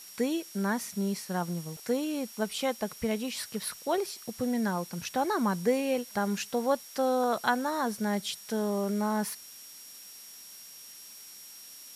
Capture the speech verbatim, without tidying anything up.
ты нас с ней сравнивал. Ты вообще так периодически вскользь упоминал, там, что она модель, там, что вот э, она, значит, э, на